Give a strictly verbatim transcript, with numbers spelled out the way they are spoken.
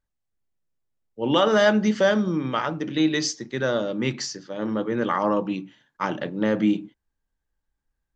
والله الايام دي فاهم عندي بلاي ليست كده ميكس، فاهم، ما بين العربي على الاجنبي.